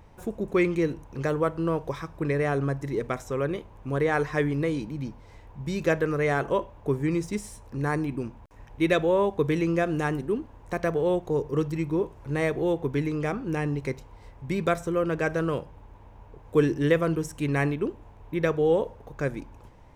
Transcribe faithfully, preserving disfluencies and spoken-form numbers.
fukku koyngel ngal wadno ko hakkunde Real Madrid e Barcelone mo Real hawi nayi ɗiɗi bi gaddan Real o ko Vinicius nanni ɗum, ɗiɗaɓo o ko Bellingham nanni ɗum, tataɓo o ko Rodrigo, nayaɓo o ko Bellingham nanni kadi. Bi Barcelona gaddano ko Lewandowski nanni ɗum, ɗiɗaɓo o ko Xavi.